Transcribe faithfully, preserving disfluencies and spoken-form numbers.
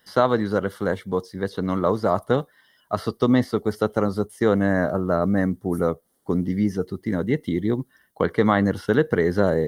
pensava di usare Flashbots, invece non l'ha usato, ha sottomesso questa transazione alla mempool condivisa a tutti i nodi Ethereum, qualche miner se l'è presa e